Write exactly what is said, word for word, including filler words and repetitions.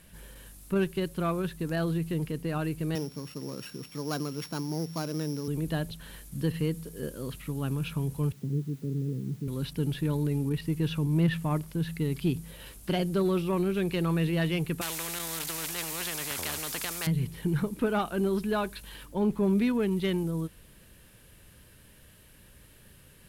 perquè trobes que Bèlgica, en què teòricament els, els problemes estan molt clarament delimitats, de fet, els problemes són constants i permanents, i les tensions lingüístiques són més fortes que aquí. Tret de les zones en què només hi ha gent que parla una de les dues llengües, i en aquest cas no té cap mèrit, no? Però en els llocs on conviuen gent de les